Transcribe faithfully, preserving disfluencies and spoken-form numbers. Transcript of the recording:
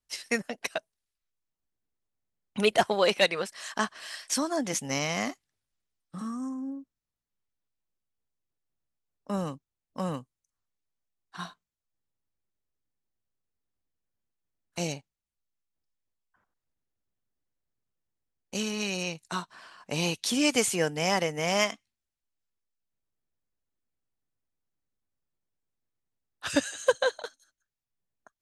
なんか、見た覚えがあります。あ、そうなんですね。うーん、うん、うん。あ、ええ、ええ、あ、ええ、綺麗ですよね、あれね。